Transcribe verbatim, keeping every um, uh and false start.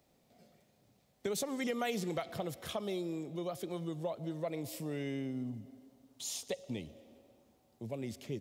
There was something really amazing about kind of coming, I think when we were running through Stepney with one of these kids.